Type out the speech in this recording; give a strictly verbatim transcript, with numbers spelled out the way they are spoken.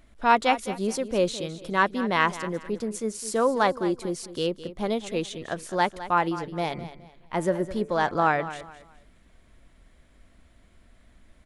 Projects of usurpation cannot be masked under pretenses so likely to escape the penetration of select bodies of men, as of the people at large.